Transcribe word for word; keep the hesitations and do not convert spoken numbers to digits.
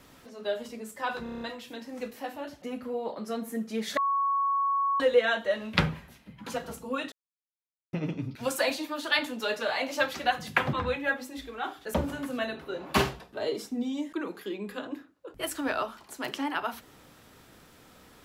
Sogar richtiges Kabelmanagement hingepfeffert. Deko und sonst sind die Schränke leer, denn ich habe das geholt. Ich wusste eigentlich nicht, was ich reintun sollte. Eigentlich habe ich gedacht, ich brauche mal wohl, irgendwie habe ich es nicht gemacht. Deswegen sind sie meine Brillen, weil ich nie genug kriegen kann. Jetzt kommen wir auch zu meinen kleinen, aber